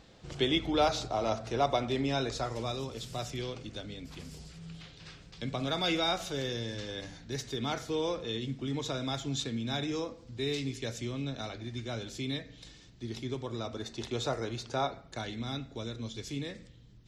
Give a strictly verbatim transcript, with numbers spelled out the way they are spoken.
películas a las que la pandemia les ha robado espacio y también tiempo. En Panorama I V A Z eh, de este marzo eh, incluimos además un seminario de iniciación a la crítica del cine dirigido por la prestigiosa revista Caimán Cuadernos de Cine,